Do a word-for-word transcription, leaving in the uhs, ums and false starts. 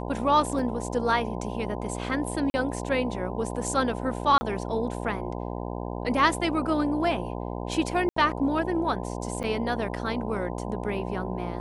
But Rosalind was delighted to hear that this handsome young stranger was the son of her father's old friend, and as they were going away, she turned back more than once to say another kind word to the brave young man.